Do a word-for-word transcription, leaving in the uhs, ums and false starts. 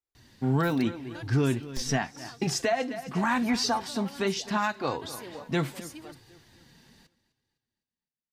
really good sex. Instead, grab yourself some fish tacos. They're